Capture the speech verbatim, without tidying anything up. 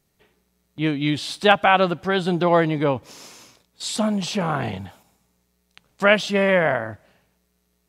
You, you step out of the prison door and you go, sunshine, fresh air.